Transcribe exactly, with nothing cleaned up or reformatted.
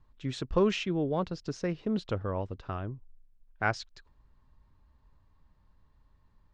Do you suppose she will want us to say hymns to her all the time?" asked